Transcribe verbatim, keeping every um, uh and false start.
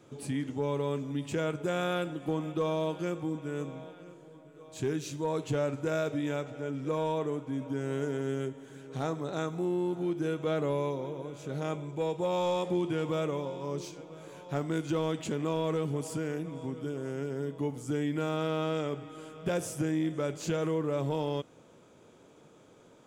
تیرباران میکردن قنداقه بودم، چشوا کرده بی عبدالله رو دیده، هم عمو بوده براش هم بابا بوده براش، همه جا کنار حسین بوده. گفت زینب دست این بچه رو رها